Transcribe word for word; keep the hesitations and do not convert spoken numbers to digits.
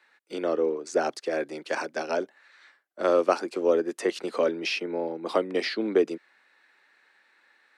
اینا رو ضبط کردیم که حداقل وقتی که وارد تکنیکال میشیم و میخوایم نشون بدیم